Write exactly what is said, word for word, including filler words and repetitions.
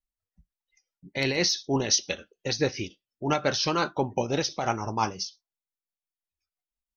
Él es un Esper, es decir, una persona con poderes paranormales.